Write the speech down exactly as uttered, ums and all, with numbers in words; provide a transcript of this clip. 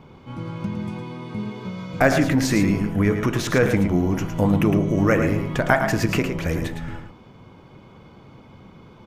As you can see, we have put a skirting board on the door already to act as a kick plate.